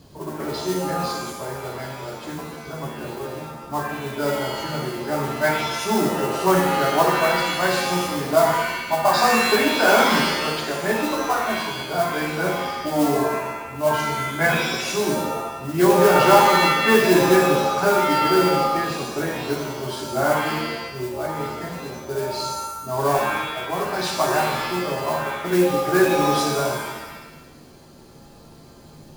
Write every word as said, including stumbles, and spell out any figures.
Una medicina immensa, spaventamento dal centro, uma comunidade na China divulgando o método sul, que eu sonho, que agora parece que vai se consolidar. Mas passaram trinta anos praticamente, não está consolidado ainda o nosso método sul. E eu viajava no P D V do Hub Grande, que é o trem de grande velocidade, lá em oitenta e três, na Europa. Agora está espalhado em toda a Europa, trem de grande velocidade.